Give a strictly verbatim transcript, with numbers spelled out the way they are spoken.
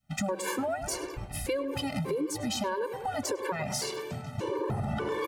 George Floyd, filmpje wint speciale Pulitzerprijs.